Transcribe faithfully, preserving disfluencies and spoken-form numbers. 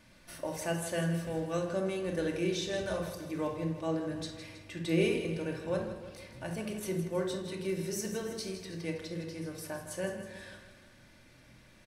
of SATSEN for welcoming a delegation of the European Parliament today in Torrejón. I think it's important to give visibility to the activities of SATSEN